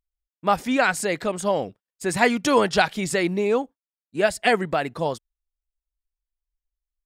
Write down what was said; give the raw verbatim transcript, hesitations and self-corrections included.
My fiance comes home, says, "How you doing, Jaquise Neal?" Yes, everybody calls me.